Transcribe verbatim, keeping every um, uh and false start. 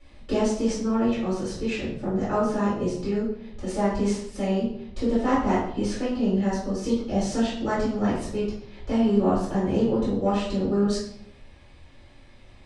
Guess this knowledge or suspicion from the outside is due, the scientists say, to the fact that his thinking has proceeded at such lightning-like speed that he was unable to watch the wheels